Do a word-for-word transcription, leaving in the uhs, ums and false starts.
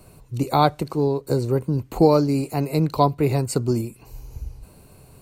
The article is written poorly and incomprehensibly.